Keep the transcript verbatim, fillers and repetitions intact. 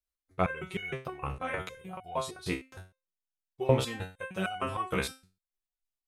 päädyin kirjoittamaan päiväkirjaa vuosia sitten. Huomasin, että elämän hankalista